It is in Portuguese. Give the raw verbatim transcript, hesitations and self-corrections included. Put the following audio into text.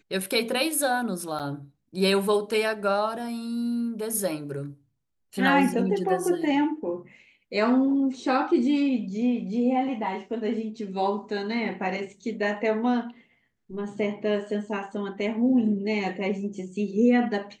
Eu fiquei três anos lá. E aí eu voltei agora em dezembro, Ah, então finalzinho tem de pouco dezembro. tempo. É um choque de, de, de realidade quando a gente volta, né? Parece que dá até uma, uma certa sensação até ruim, né? Até a gente se readaptar.